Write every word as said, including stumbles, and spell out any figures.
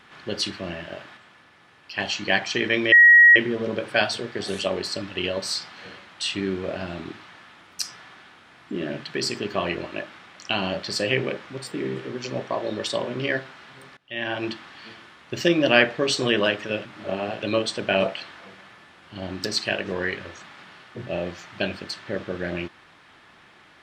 lets you kind of catch yak shaving maybe, maybe a little bit faster because there's always somebody else to, um, you know, to basically call you on it. Uh, to say, hey, what, what's the original problem we're solving here? And the thing that I personally like the, uh, the most about um, this category of, of benefits of pair programming